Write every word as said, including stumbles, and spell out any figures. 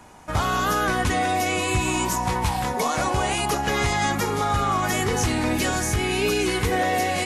Our days, wanna wake up every morning to your sweet face.